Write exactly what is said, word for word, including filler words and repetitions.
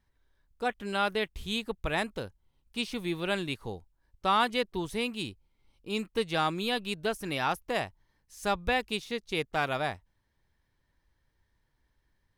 घटना दे ठीक परैंत्त किश विवरण लिखो तां जे तुसें गी इंतजामिया गी दस्सने आस्तै सब्भै किश चेतै र'वै।